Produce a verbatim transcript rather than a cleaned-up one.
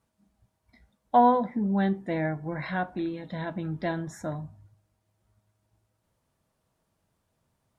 All who went there were happy at having done so.